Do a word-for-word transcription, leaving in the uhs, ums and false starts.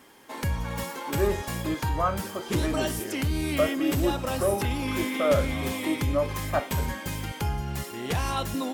This is one possibility, but we would both prefer it did not happen.